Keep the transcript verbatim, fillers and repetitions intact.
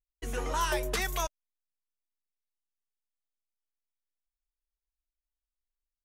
Is a lie in my